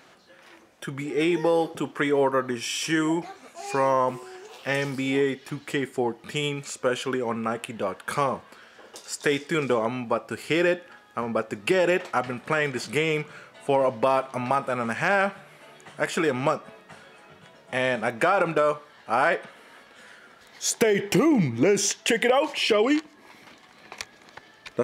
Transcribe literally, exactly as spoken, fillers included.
to be able to pre-order this shoe from N B A two K fourteen, especially on Nike dot com. Stay tuned though, I'm about to hit it. I'm about to get it. I've been playing this game for about a month and a half. Actually a month. And I got them though. Alright. Stay tuned. Let's check it out, shall we?